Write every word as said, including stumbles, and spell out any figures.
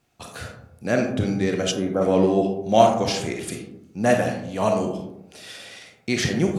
nem tündérmeségbe való markos férfi. Neve Janó. És egy